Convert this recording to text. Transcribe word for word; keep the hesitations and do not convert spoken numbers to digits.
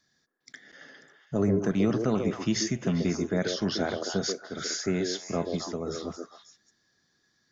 A l'interior de l'edifici també diversos arcs escarsers propis de les reformes.